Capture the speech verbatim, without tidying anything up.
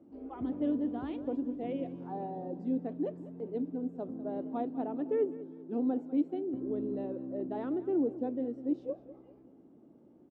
عملت له ديزاين بروجكت بتاعي جيو تكنكس الانفلونس اوف بايل بارامترز اللي هم السبيسنج والدايمتر والسلاب دينس ريشيو.